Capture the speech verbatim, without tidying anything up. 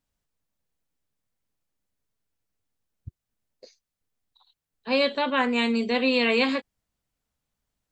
ايوه طبعا، يعني ده بيريحك.